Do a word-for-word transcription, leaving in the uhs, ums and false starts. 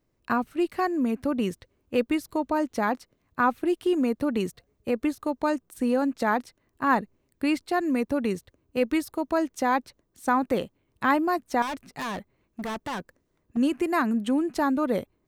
African Methodist episcopal church, African Methodist episcopal Zion church ᱟᱨ Christian Methodist episcopal church ᱥᱟᱣᱛᱮ ᱟᱭᱢᱟ church ᱟᱨ ᱜᱟᱸᱛᱟᱠ ᱱᱤᱛ ᱮᱱᱟᱝ ᱡᱩᱱ ᱪᱟᱸᱫᱳ ᱨᱮ